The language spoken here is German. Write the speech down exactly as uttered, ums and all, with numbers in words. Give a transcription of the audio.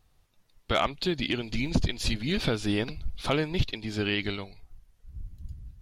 Beamte, die ihren Dienst in Zivil versehen, fallen nicht in diese Regelung.